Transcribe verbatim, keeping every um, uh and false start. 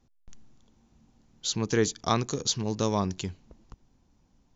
смотреть анка с молдаванки